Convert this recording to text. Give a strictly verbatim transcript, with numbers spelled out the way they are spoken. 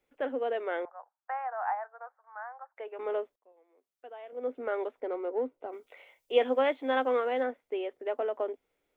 el jugo de mango, pero hay algunos mangos que yo me los como, pero hay algunos mangos que no me gustan. Y el jugo de chinara con avena, sí, estoy de acuerdo con